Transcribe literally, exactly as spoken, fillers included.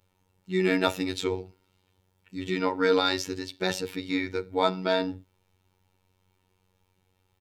You know nothing at all. You do not realize that it's better for you that one man